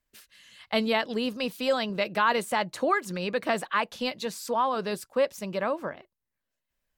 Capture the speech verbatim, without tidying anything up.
and yet leave me feeling that God is sad towards me because I can't just swallow those quips and get over it.